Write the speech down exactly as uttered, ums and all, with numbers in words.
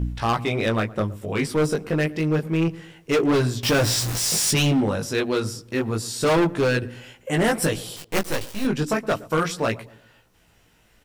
talking and like the voice wasn't connecting with me. It was just seamless. It was it was so good, and that's a it's a huge. It's like the first like